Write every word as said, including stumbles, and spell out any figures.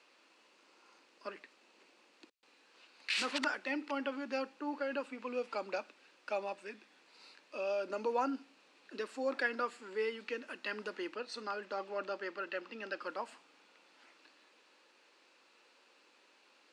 Alright. Now from the attempt point of view, there are two kind of people who have come up, come up with. Uh, number one, there are four kind of way you can attempt the paper. So now we'll talk about the paper attempting and the cutoff.